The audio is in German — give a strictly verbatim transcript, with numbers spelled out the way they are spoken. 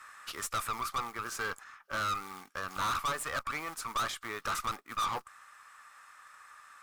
ist. Dafür muss man gewisse ähm, Nachweise erbringen, zum Beispiel, dass man überhaupt